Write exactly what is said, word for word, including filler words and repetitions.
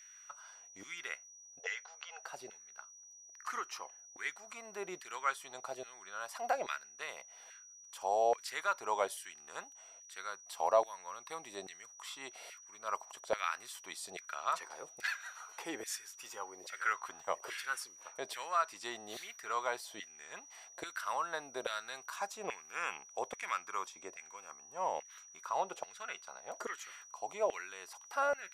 유일의 내국인 카지노입니다. 그렇죠. 외국인들이 들어갈 수 있는 카지노는 우리나라에 상당히 많은데 저 제가 들어갈 수 있는 제가 저라고 한 거는 태훈 디제이님이 혹시 우리나라 국적자가 아닐 수도 있으니까 제가요? 케이비에스에서 디제이하고 있는 제가 그렇군요. 네, 그렇진 않습니다. 저와 디제이님이 들어갈 수 있는 그 강원랜드라는 카지노는 어떻게 만들어지게 된 거냐면요. 이 강원도 정선에 있잖아요. 그렇죠. 거기가 원래 석탄을